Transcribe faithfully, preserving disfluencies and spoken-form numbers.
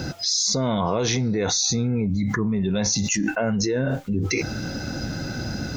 Sant Rajinder Singh est diplômé de l'Institut indien de technologie.